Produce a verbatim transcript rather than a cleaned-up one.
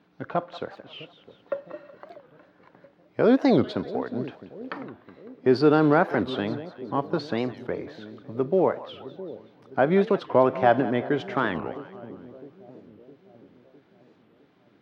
a cupped surface. The other thing that's important is that I'm referencing off the same face of the boards. I've used what's called a cabinet maker's triangle.